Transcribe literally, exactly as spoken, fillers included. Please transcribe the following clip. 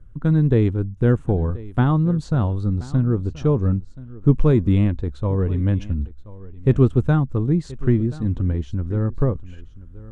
Duncan and David, therefore, found themselves in the center of the children who played the antics already mentioned. It was without the least previous intimation of their approach.